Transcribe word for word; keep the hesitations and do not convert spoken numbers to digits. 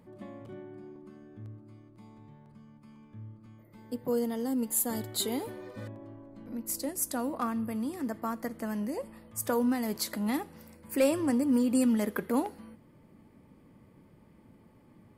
இப்போ இது நல்லா மிக்ஸ் ஆயிடுச்சு. மிக்ஸ்டு ஸ்டவ் ஆன் பண்ணி அந்த பாத்திரத்தை வந்து ஸ்டவ் மேலே வச்சுக்கோங்க. ஃப்ளேம் வந்து மீடியமில் இருக்கட்டும்.